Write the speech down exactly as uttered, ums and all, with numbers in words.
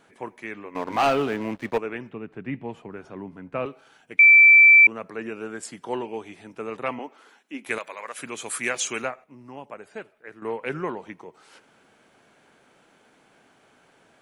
porque lo normal en un tipo de evento de este tipo sobre salud mental es que una pléyade de psicólogos y gente del ramo y que la palabra filosofía suela no aparecer, es lo, es lo lógico.